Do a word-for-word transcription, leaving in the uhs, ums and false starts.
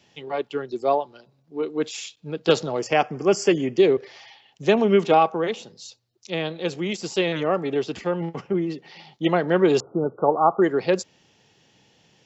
right during development, which doesn't always happen, but let's say you do. Then we move to operations. And as we used to say in the Army, there's a term we, you might remember this, it's called operator head